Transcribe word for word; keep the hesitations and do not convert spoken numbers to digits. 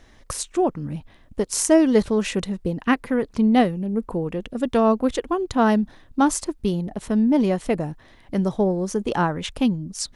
Extraordinary that so little should have been accurately known and recorded of a dog which at one time must have been a familiar figure in the halls of the Irish kings.